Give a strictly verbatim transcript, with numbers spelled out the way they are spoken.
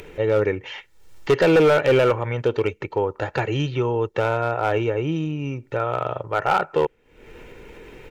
Eh, Gabriel, ¿qué tal el, el alojamiento turístico? ¿Está carillo? ¿Está ahí, ahí? ¿Está barato?